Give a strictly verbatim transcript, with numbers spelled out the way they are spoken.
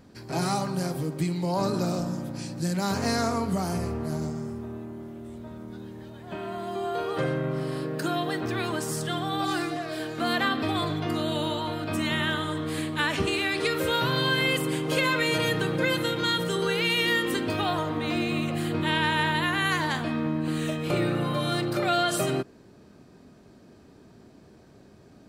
I'll never be more loved than I am right now. Going through a storm, but I won't go down. I hear your voice carried in the rhythm of the wind to call me out. You would cross the